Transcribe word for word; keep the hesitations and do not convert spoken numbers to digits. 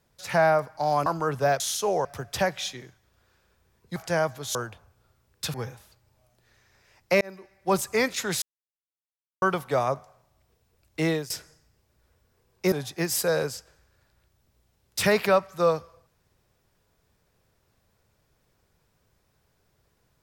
have on armor that sword protects you. You have to have a sword to with. And what's interesting in the Word of God is it says, take up the